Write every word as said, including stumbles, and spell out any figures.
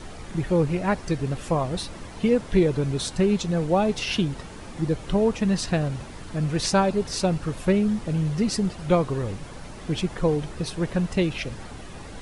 Before he acted in a farce, he appeared on the stage in a white sheet with a torch in his hand and recited some profane and indecent doggerel, which he called his recantation.